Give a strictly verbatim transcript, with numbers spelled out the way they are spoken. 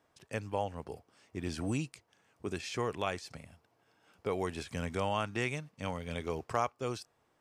and vulnerable. It is weak with a short lifespan. But we're just going to go on digging, and we're going to go prop those